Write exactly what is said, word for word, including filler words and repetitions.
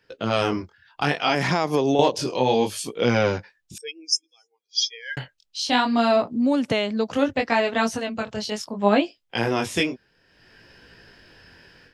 Um, I, I have a lot of uh, things that I want to share. Și am uh, multe lucruri pe care vreau să le împărtășesc cu voi. And I think